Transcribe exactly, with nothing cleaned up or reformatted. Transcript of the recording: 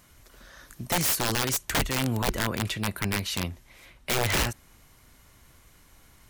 This solo is twittering without internet connection, and has